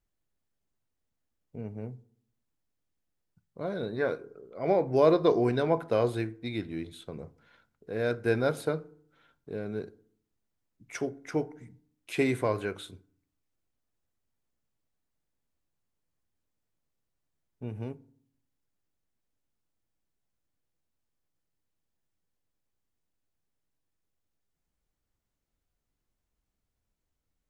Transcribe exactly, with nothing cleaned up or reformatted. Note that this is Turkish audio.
Hı hı. Aynen ya, ama bu arada oynamak daha zevkli geliyor insana. Eğer denersen yani çok çok keyif alacaksın. Hı hı.